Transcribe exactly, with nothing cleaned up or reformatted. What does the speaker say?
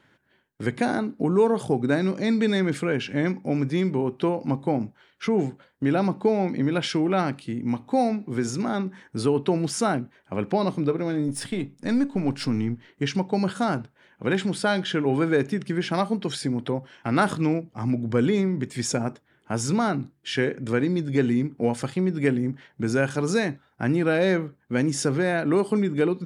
וכאן הוא לא רחוק, דיינו אין ביניהם הפרש, הם עומדים באותו מקום. שוב, מילה מקום היא מילה שאולה, כי מקום וזמן זה אותו מושג, אבל פה אנחנו מדברים על נצחי, אין מקומות שונים, יש מקום אחד, אבל יש מושג של הווה ועתיד כפי שאנחנו תופסים אותו, אנחנו המוגבלים בתפיסת הזמן, שדברים מתגלים או הפכים מתגלים בזה אחר זה. אני רעב ואני שבע לא יכולים להתגלות